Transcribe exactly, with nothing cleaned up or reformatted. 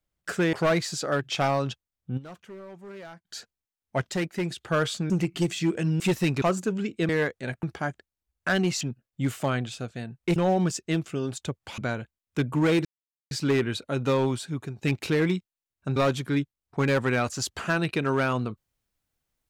clear crisis or challenge, not to overreact or take things personally. It gives you, and if you think positively in and impact anything you find yourself in, enormous influence to about it. The greatest leaders are those who can think clearly and logically when everyone else is panicking around them.